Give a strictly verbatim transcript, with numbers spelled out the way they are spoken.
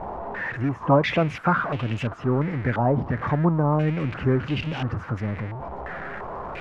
Sie ist Deutschlands Fachorganisation im Bereich der kommunalen und kirchlichen Altersversorgung.